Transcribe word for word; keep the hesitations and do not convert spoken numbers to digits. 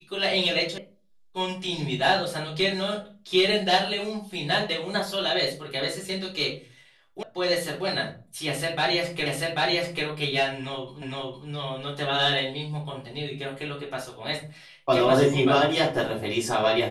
película en el hecho de continuidad, o sea, no quieren, no quieren darle un final de una sola vez, porque a veces siento que una puede ser buena. Si hacer varias, que hacer varias, creo que ya no, no, no, no te va a dar el mismo contenido, y creo que es lo que pasó con esta. ¿Qué Cuando vos pasó con decís varias, te referís a varias